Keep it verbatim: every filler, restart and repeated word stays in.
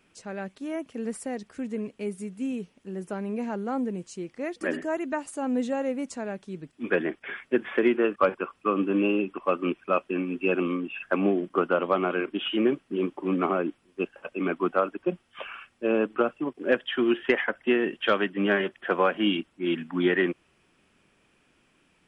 çalakiye ki li ser Kurdên Êzîdî li zanîngeha Londonê çêkir. Tu dikarî behsa mijarê vê çalakî bikî? Belê. Di serî de paytexta Londonê dixwazim silafên gerim hemû godarvanan re bişînin yên ku niha vê saetê me godar dikin. Birastî ev çû sê hefteyê çavê dinyayê bi tevahî li bûyerên